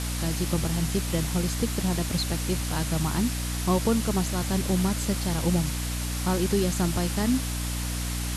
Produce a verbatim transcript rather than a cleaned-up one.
kaji komprehensif dan holistik terhadap perspektif keagamaan maupun kemaslahatan umat secara umum. Hal itu ia sampaikan